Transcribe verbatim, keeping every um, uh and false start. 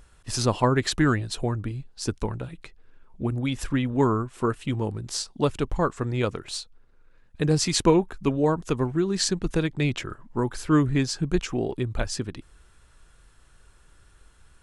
"This is a hard experience, Hornby," said Thorndyke, when we three were, for a few moments, left apart from the others. And as he spoke, the warmth of a really sympathetic nature broke through his habitual impassivity.